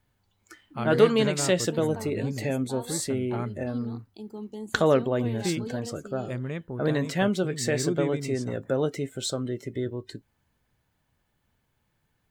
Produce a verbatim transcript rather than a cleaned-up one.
I don't mean accessibility in terms of, say, um, colour blindness and things like that. I mean in terms of accessibility and the ability for somebody to be able to